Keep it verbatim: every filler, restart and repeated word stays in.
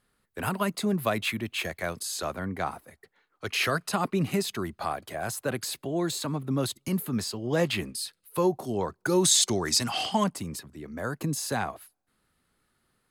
then I'd like to invite you to check out Southern Gothic, a chart-topping history podcast that explores some of the most infamous legends, folklore, ghost stories, and hauntings of the American South.